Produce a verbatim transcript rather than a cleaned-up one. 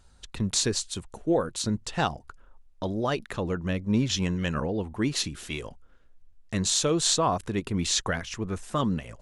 consists of quartz and talc, a light-colored magnesian mineral of greasy feel, and so soft that it can be scratched with a thumbnail.